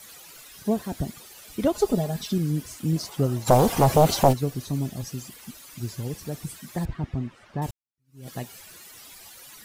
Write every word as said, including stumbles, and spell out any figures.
What happened? It also could have actually mixed, mixed your result, like mixed your result with someone else's results. Like that happened. That yeah, like